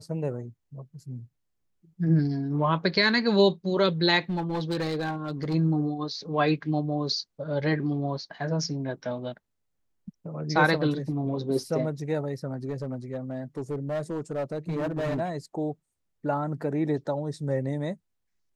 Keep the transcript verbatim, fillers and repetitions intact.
पसंद है भाई, बहुत पसंद है। हम्म वहां पे क्या है ना कि वो पूरा ब्लैक मोमोज भी रहेगा, green momos, white momos, red momos, ऐसा सीन रहता है उधर। समझ गया सारे समझ कलर के गया मोमोज बेचते हैं। समझ गया भाई, समझ गया समझ गया मैं। तो फिर मैं सोच रहा था कि यार मैं हम्म ना इसको प्लान कर ही लेता हूँ इस महीने में।